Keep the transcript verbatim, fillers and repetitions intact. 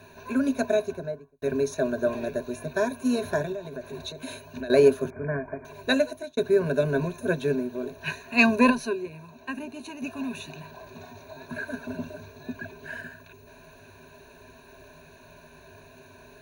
L'unica pratica medica permessa a una donna da queste parti è fare la levatrice. Ma lei è fortunata. La levatrice qui è una donna molto ragionevole. È un vero sollievo. Avrei piacere di conoscerla.